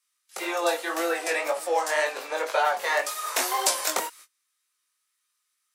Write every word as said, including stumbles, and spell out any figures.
Feel like you're really hitting a forehand and then a backhand.